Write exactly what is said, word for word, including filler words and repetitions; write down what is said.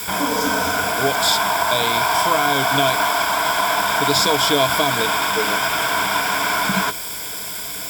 What a proud night for the Solskjaer family.